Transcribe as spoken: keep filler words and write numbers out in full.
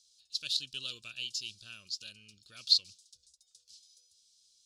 especially below about eighteen pounds, then grab some.